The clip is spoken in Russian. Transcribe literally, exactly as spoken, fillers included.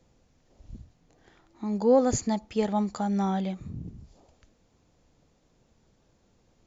голос на первом канале